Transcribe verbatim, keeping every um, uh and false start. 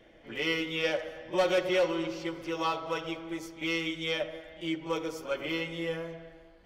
Благоделающим в делах благих приспеяния и благословения,